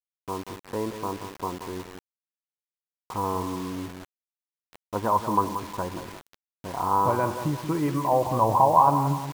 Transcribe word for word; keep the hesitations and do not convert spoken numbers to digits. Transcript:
zwanzig zehn, zwanzig zwanzig. Ähm, was ja auch schon mal ein gutes Zeichen ist. Ja. Weil dann ziehst du eben auch Know-how an,